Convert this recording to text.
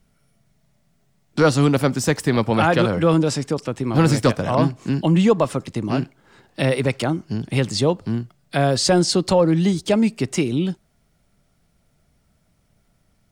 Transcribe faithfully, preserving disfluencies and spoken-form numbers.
Du har alltså hundrafemtiosex timmar på en vecka, Nej, du, eller hur? Du har hundrasextioåtta timmar hundrasextioåtta, på en vecka. Ja. Mm. Om du jobbar fyrtio timmar mm. eh, i veckan, mm. heltidsjobb. Mm. Eh, sen så tar du lika mycket till